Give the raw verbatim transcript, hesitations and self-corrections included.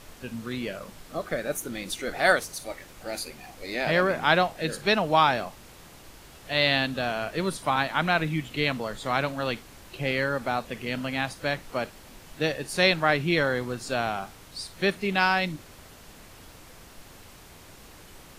than Rio. Okay, that's the main strip. Harris is fucking depressing now. But yeah, Harris, I, mean, I don't. It's been a while, and uh, it was fine. I'm not a huge gambler, so I don't really care about the gambling aspect. But th it's saying right here it was uh, fifty-nine.